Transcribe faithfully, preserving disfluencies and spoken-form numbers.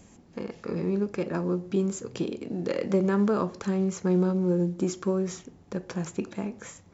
when we look at our bins okay the the number of times my mum will dispose the plastic bags